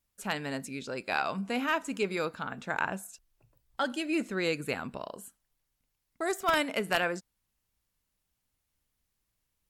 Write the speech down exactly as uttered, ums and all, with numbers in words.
ten minutes usually go. They have to give you a contrast. I'll give you three examples. First one is that I was